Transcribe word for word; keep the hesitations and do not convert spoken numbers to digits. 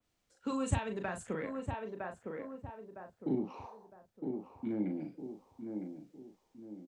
Who is having the best career? Who is having the best career? Who is having the best career? Ooh. Ooh. Mm. Ooh. Mm. Ooh. Mm.